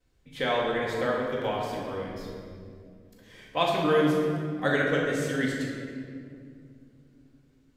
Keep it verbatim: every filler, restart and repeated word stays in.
Child, we're going to start with the Boston Bruins. Boston Bruins are going to put this series to